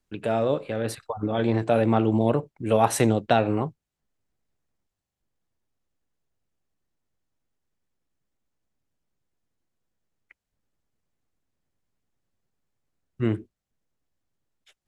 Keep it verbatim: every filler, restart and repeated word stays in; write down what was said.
complicado y a veces cuando alguien está de mal humor lo hace notar, ¿no? Mm,